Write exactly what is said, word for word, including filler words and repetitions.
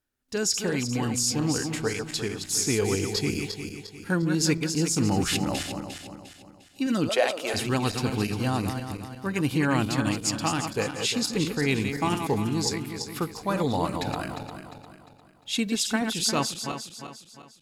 does carry one similar trait to C O A T. Her music is emotional. Even though Jackie is relatively young, we're going to hear on tonight's talk that she's been creating thoughtful music for quite a long time. She describes herself